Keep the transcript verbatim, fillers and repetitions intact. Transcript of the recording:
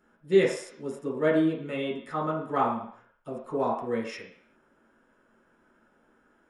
This was the ready-made common ground of cooperation.